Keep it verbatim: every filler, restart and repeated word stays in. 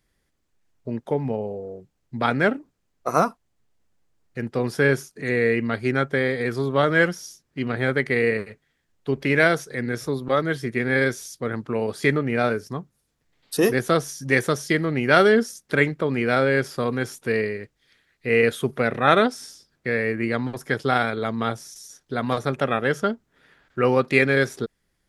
un como banner. Ajá. Entonces, eh, imagínate esos banners, imagínate que tú tiras en esos banners y tienes, por ejemplo, cien unidades, ¿no? De ¿Sí? esas, de esas cien unidades, treinta unidades son este eh, súper raras, que digamos que es la, la más, la más alta rareza. Luego tienes